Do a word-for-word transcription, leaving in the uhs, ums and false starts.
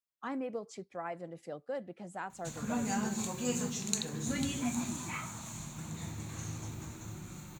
I'm able to thrive and to feel good because that's our devotion.